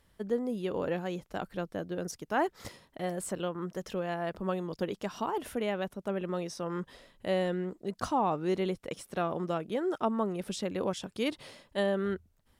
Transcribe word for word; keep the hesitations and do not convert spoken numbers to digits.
det nye året har gitt deg akkurat det du ønsket deg, eh, selv om det tror jeg på mange måter det ikke har, fordi jeg vet at det er veldig mange som eh, kaver litt ekstra om dagen av mange forskjellige årsaker. Um,